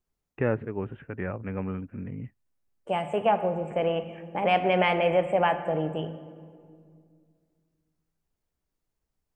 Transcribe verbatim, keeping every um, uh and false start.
कैसे कोशिश करी आपने कंप्लेन करने की? कैसे क्या कोशिश करी? मैंने अपने मैनेजर से बात करी थी।